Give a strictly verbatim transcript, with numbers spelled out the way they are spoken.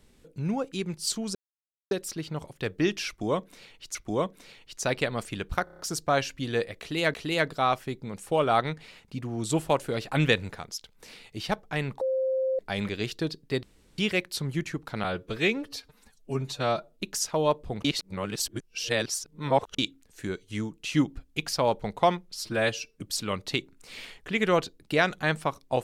nur eben zusätzlich noch auf der Bildspur. Ich, Spur. ich zeige ja immer viele Praxisbeispiele, Erklär, Erklärgrafiken und Vorlagen, die du sofort für euch anwenden kannst. Ich habe einen eingerichtet, der direkt zum YouTube-Kanal bringt, unter xhauer punkt com für YouTube. xhauer punkt com slash yt. Klicke dort gern einfach auf